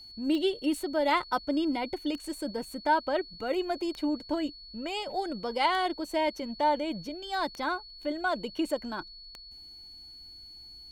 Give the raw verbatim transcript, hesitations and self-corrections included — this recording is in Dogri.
मिगी इस ब'रै अपनी नैट्टफ़्लिक्स सदस्यता पर बड़ी मती छूट थ्होई। में हून बगैर कुसै चिंता दे जिन्नियां चांह् फिल्मां दिक्खी सकनां।